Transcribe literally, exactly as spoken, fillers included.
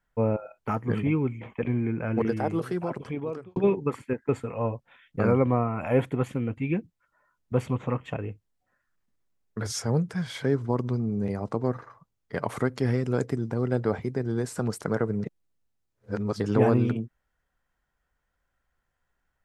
تعادلوا فيه، ال- والتاني واللي الاهلي تعادلوا فيه تعادلوا برضه فيه وطلعوا. برضه بس خسر. اه يعني اه. انا ما عرفت بس النتيجة، بس ما اتفرجتش عليه. بس هو انت شايف برضه ان يعتبر افريقيا هي دلوقتي الدولة الوحيدة اللي لسه مستمرة بالنسبة اللي هو ال- يعني